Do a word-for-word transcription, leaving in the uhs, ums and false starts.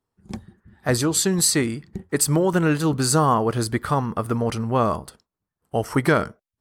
As you'll soon see, it's more than a little bizarre what has become of the modern world. Off we go.